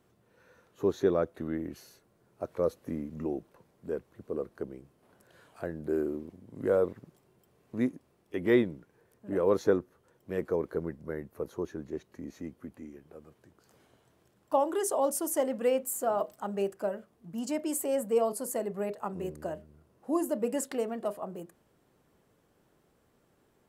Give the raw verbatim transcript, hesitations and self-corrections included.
social activists across the globe. There people are coming, and uh, we are, we again, we ourselves make our commitment for social justice, equity and other things. Congress also celebrates uh, Ambedkar. B J P says they also celebrate Ambedkar. Mm. Who is the biggest claimant of Ambedkar?